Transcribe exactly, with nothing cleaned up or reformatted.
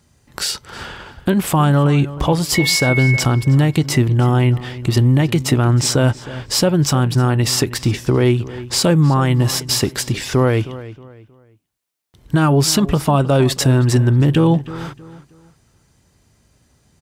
And finally, positive seven times negative nine gives a negative answer. seven times nine is sixty-three, so minus sixty-three. Now we'll simplify those terms in the middle.